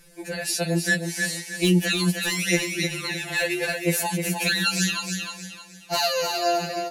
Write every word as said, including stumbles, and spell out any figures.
Interessante,